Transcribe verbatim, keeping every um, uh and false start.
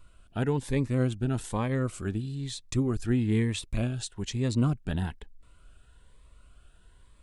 I don't think there has been a fire for these two or three years past which he has not been at.